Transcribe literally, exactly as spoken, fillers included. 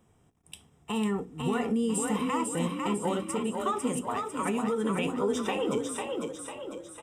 And what needs what to happen in order to become his wife? Are you willing to make those changes?